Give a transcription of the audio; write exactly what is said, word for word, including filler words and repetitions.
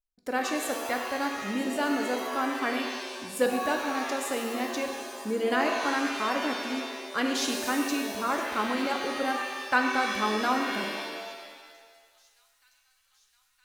सतराशे सत्त्यात्तरांत मिर्झा नजफ खान हाणें जबिता खानाच्या सैन्याचेर निर्णायकपणान हार घातली आनी शीखांची धाड थांबयल्या उपरांत तांकां धांवडावन घातली.